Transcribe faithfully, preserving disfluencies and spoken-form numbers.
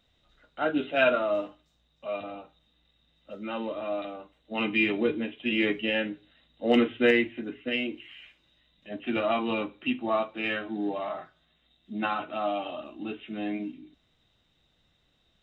I just had a, a another uh, want to be a witness to you again. I want to say to the saints and to the other people out there who are not uh, listening,